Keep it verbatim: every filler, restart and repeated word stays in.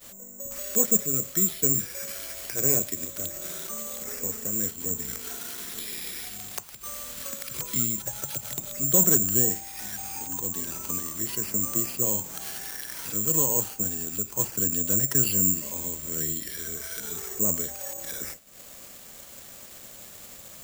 Posso se napisem kreativno kad osamnaest godina. I dobre dve godine, ako ne i više, sam pisao vrlo osrednje, osrednje da ne kažem ovaj, slabe